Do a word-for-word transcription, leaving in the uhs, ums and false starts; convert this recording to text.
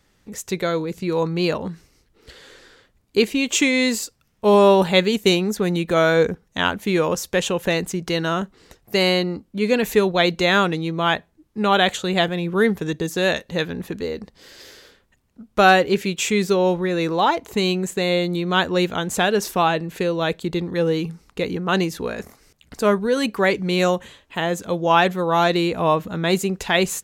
to go with your meal. If you choose all heavy things when you go out for your special fancy dinner, then you're going to feel weighed down and you might not actually have any room for the dessert, heaven forbid. But if you choose all really light things, then you might leave unsatisfied and feel like you didn't really get your money's worth. So a really great meal has a wide variety of amazing taste